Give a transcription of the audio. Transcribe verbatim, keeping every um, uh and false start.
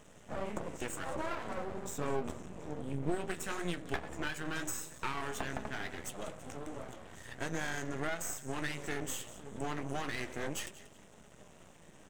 different. So you will be telling you both measurements, hours, and the package split. And then the rest, one eighth inch, one one eighth inch.